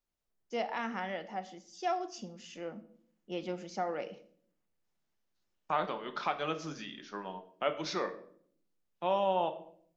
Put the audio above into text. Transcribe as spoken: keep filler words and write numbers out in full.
这暗含着他是萧琴师，也就是萧睿。他等于看见了自己是吗？哎，不是，哦，